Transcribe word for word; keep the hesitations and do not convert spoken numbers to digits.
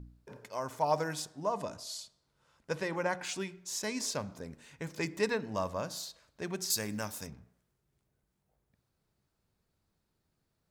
our fathers love us, that they would actually say something. If they didn't love us, they would say nothing.